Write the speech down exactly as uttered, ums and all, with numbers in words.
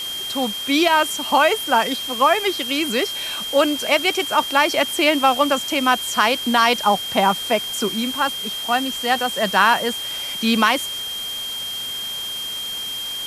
Tobias Häusler. Ich freue mich riesig. Und er wird jetzt auch gleich erzählen, warum das Thema Zeitneid auch perfekt zu ihm passt. Ich freue mich sehr, dass er da ist. Die meisten